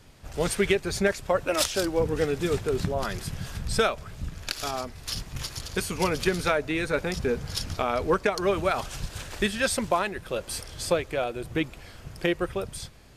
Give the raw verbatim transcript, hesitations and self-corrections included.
Once we get this next part, then I'll show you what we're going to do with those lines. So, um, this was one of Jim's ideas, I think, that uh, worked out really well. These are just some binder clips, just like uh, those big paper clips.